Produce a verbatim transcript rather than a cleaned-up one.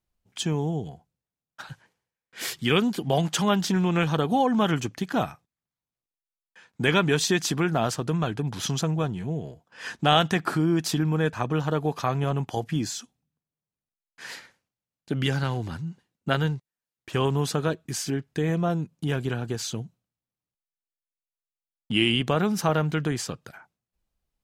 없죠. 이런 멍청한 질문을 하라고 얼마를 줍니까? 내가 몇 시에 집을 나서든 말든 무슨 상관이요. 나한테 그 질문에 답을 하라고 강요하는 법이 있어? 미안하오만 나는 변호사가 있을 때만 이야기를 하겠소. 예의 바른 사람들도 있었다.